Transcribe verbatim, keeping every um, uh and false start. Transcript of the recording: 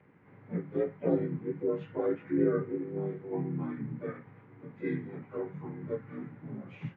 At that time it was quite clear in my own mind that the king had come from the Great Moors.